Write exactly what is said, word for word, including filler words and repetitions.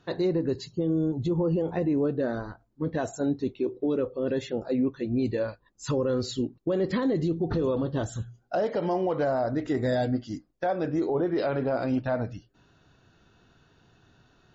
ɗaya daga cikin jihohin Arewa da matasan ta ke korafin rashin ayyukan yi da sauransu. Wani tanadi kuka yi wa matasan? Ai kaman wanda nake gaya miki, tanadi already an riga an yi tanadi.